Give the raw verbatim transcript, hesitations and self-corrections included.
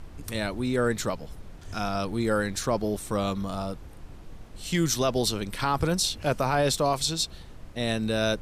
yeah, we are in trouble. Uh, we are in trouble from uh, huge levels of incompetence at the highest offices, and uh,